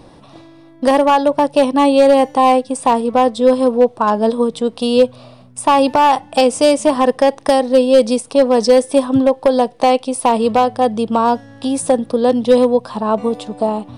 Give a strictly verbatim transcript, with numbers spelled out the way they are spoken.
घर वालों का कहना ये रहता है कि साहिबा जो है वो पागल हो चुकी है। साहिबा ऐसे ऐसे हरकत कर रही है जिसके वजह से हम लोग को लगता है कि साहिबा का दिमाग की संतुलन जो है वो ख़राब हो चुका है।